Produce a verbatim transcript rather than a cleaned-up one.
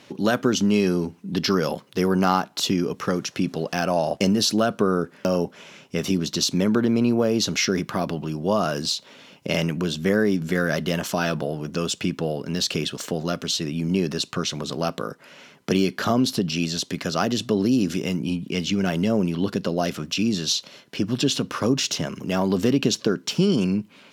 Lepers knew the drill. They were not to approach people at all. And this leper, oh, if he was dismembered in many ways, I'm sure he probably was, and was very, very identifiable with those people, in this case with full leprosy, that you knew this person was a leper. But he comes to Jesus because I just believe, and you, as you and I know, when you look at the life of Jesus, people just approached him. Now, in Leviticus thirteen,